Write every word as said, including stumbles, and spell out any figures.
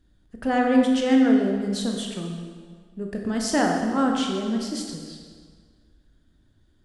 The Claverings generally have been so strong. Look at myself and Archie and my sisters.